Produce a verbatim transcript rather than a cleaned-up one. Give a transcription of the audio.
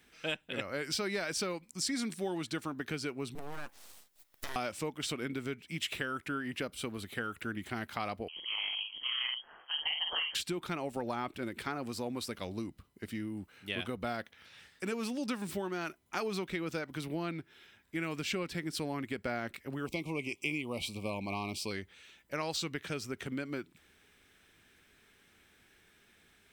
You know, so yeah, so the season four was different because it was more uh, focused on individual, each character. Each episode was a character, and you kind of caught up. Still kind of overlapped, and it kind of was almost like a loop if you yeah. would go back. And it was a little different format. I was okay with that because, one, you know, the show had taken so long to get back, and we were thankful to get any Arrested Development, honestly. And also because of the commitment